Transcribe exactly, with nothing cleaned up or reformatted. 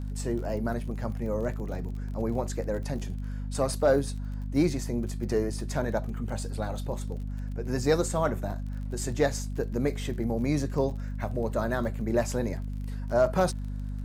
to a management company or a record label, and we want to get their attention. So I suppose the easiest thing to do is to turn it up and compress it as loud as possible. But there's the other side of that that suggests that the mix should be more musical, have more dynamic, and be less linear. Uh,